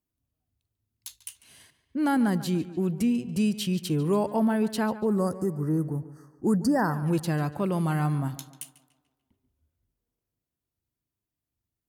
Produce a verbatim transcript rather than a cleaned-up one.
Nnanna ji ụdị dị iche iche rụọ ọmarịcha ụlọ egwuregwu. Ụdị a nwechara kọlọ mara mma.